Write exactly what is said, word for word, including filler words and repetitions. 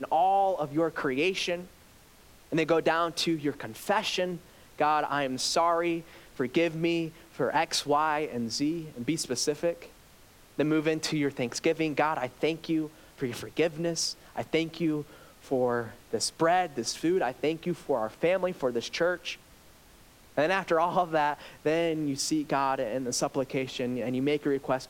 and all of your creation. And they go down to your confession. God, I am sorry. Forgive me for X, Y, and Z, and be specific. Then move into your thanksgiving. God, I thank you for your forgiveness. I thank you for this bread, this food. I thank you for our family, for this church. And then after all of that, then you seek God in the supplication and you make a request.